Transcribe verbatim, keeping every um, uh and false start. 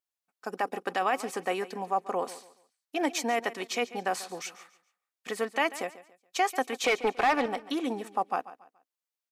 когда преподаватель задает ему вопрос и начинает отвечать, не дослушав. В результате часто отвечает неправильно или не впопад.